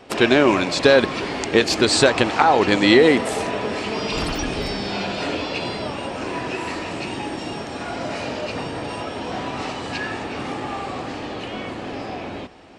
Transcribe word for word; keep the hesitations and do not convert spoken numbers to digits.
Afternoon. Instead, it's the second out in the eighth.